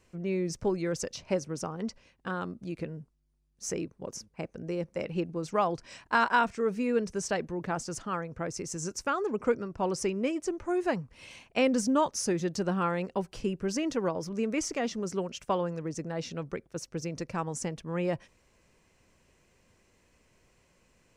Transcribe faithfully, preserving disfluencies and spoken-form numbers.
news, Paul Jurisic has resigned. Um, you can see what's happened there. That head was rolled. Uh, after review into the state broadcasters' hiring processes, it's found the recruitment policy needs improving and is not suited to the hiring of key presenter roles. Well, the investigation was launched following the resignation of breakfast presenter Carmel Santamaria.